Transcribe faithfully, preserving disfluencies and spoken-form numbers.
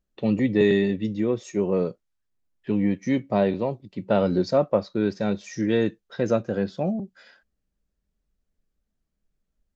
entendu des vidéos sur, euh, sur YouTube, par exemple, qui parlent de ça parce que c'est un sujet très intéressant.